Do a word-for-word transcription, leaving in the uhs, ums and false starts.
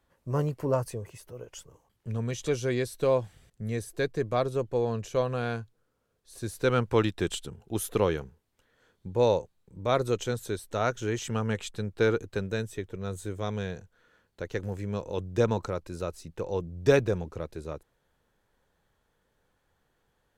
manipulacją historyczną? No myślę, że jest to niestety bardzo połączone z systemem politycznym, ustrojem, bo bardzo często jest tak, że jeśli mamy jakieś ten ter- tendencje, które nazywamy, tak jak mówimy o demokratyzacji, to o dedemokratyzacji.